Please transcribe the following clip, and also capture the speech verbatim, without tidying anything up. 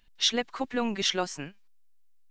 Schleppkupplung geschlossen.